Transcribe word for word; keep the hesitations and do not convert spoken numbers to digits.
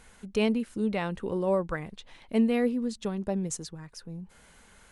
Dandy flew down to a lower branch, and there he was joined by Missus Waxwing.